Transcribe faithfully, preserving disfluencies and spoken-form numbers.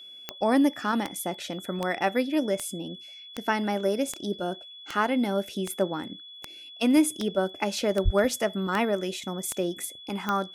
or in the comment section from wherever you're listening to find my latest ebook, How to Know If He's the One. In this ebook, I share the worst of my relational mistakes and how